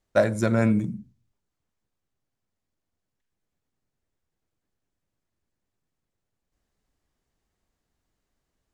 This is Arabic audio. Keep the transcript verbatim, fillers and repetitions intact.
بتاعت زمان دي.